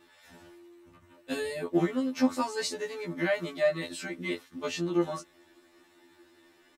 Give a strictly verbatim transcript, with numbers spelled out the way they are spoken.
Ee, oyunun çok fazla işte dediğim gibi grinding, yani sürekli başında durmanız